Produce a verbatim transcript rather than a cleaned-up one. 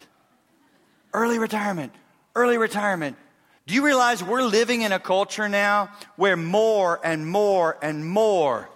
Early retirement, early retirement. Do you realize we're living in a culture now where more and more and more